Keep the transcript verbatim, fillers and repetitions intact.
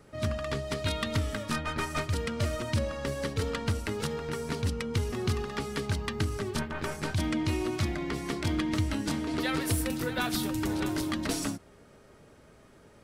Jerry's introduction.